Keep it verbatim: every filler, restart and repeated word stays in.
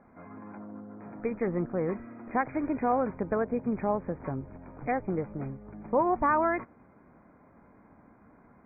Features include traction control and stability control systems, air conditioning, full power